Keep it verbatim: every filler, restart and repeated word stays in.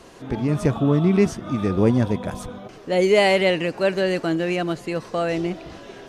Experiencias juveniles y de dueñas de casa. La idea era el recuerdo de cuando habíamos sido jóvenes